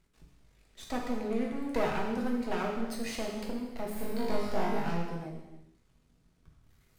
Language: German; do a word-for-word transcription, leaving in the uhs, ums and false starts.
Statt den Lügen der anderen Glauben zu schenken, erfinde doch deine eigenen.